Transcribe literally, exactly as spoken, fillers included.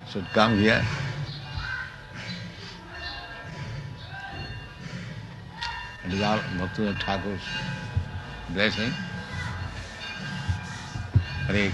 should come here. It is all Bhaktivinoda Thakur's blessing. Hare